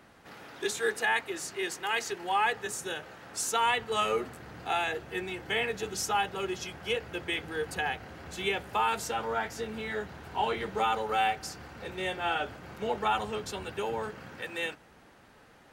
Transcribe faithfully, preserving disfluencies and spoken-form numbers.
This rear tack is, is nice and wide. This is the side load, uh, and the advantage of the side load is you get the big rear tack. So you have five saddle racks in here, all your bridle racks, and then uh, more bridle hooks on the door, and then